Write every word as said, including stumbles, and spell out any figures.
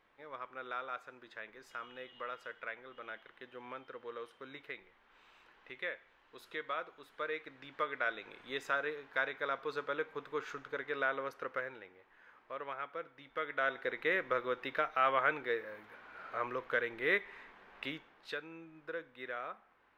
वहाँ अपना लाल आसन बिछाएंगे, सामने एक बड़ा सा ट्रायंगल बना करके जो मंत्र बोला उसको लिखेंगे, ठीक है। उसके बाद उस पर एक दीपक डालेंगे। ये सारे कार्यकलापों से पहले खुद को शुद्ध करके लाल वस्त्र पहन लेंगे और वहाँ पर दीपक डाल करके भगवती का आवाहन हम लोग करेंगे कि चंद्र गिरा